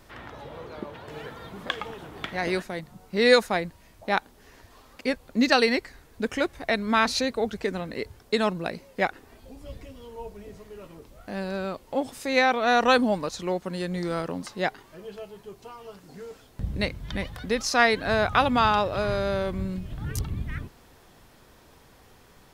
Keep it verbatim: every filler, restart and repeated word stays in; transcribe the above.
Ja, heel fijn. Heel fijn. Ja. Niet alleen ik, de club, en, maar zeker ook de kinderen enorm blij. Ja. Hoeveel kinderen lopen hier vanmiddag rond? Uh, ongeveer uh, ruim honderd lopen hier nu uh, rond. Ja. En is dat een totale jeugd? Nee, nee. Dit zijn uh, allemaal... Uh,